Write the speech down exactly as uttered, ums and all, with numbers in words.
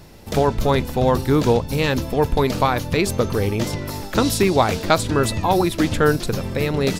four point four Google and four point five Facebook ratings, come see why customers always return to the family